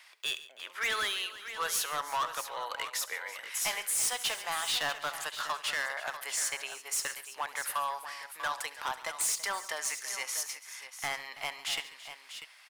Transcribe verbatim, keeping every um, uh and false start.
it, it really was a remarkable experience. And it's such a mashup of the culture of this city, this sort of wonderful melting pot that still does exist and, and should